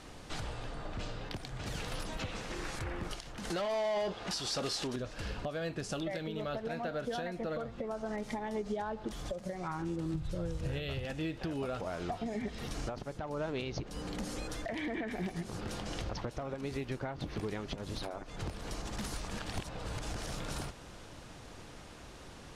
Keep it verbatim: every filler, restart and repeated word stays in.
No, sono stato stupido. Ovviamente salute eh, minima al trenta per cento. Che forse vado nel canale di altri, sto tremando, non so. Eh, addirittura. L'aspettavo da mesi. Aspettavo da mesi di giocarci, figuriamoci la giocare.